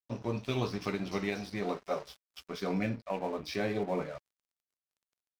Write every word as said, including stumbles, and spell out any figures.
en compte les diferents variants dialectals, especialment el valencià i el balear.